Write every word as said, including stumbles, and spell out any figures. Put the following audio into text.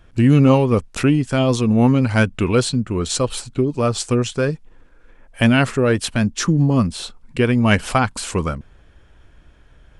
Do you know that three thousand women had to listen to a substitute last Thursday? And after I'd spent two months getting my facts for them.